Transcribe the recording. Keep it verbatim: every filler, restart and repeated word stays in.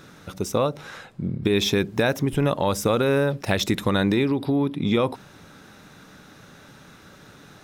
اقتصاد به شدت میتونه آثار تشدید کننده رکود یا